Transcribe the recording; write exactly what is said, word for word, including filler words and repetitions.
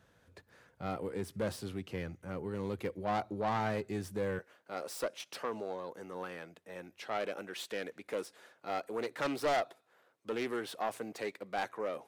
uh, as best as we can. Uh, we're going to look at why why is there uh, such turmoil in the land and try to understand it, because uh, when it comes up, believers often take a back row.